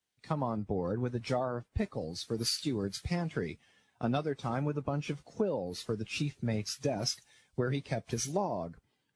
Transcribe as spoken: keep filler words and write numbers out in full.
come on board with a jar of pickles for the steward's pantry, another time with a bunch of quills for the chief mate's desk, where he kept his log,